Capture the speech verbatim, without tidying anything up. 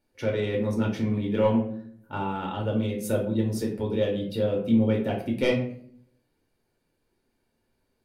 Čar je jednoznačným lídrom a Adamiec sa bude musieť podriadiť tímovej taktike.